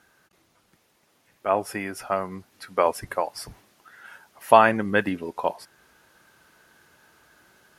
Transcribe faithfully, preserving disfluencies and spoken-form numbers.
Balsey is home to Balsey Castle, a fine medieval castle.